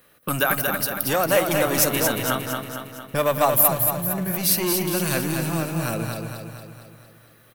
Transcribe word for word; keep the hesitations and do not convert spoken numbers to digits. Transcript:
Under akten? Ja, nej, innan vi satt igång. Jag bara, varför? Men vi säger illa det här, vi vill höra det här.